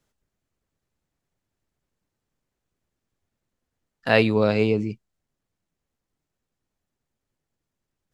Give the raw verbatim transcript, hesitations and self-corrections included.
ايوه هي دي.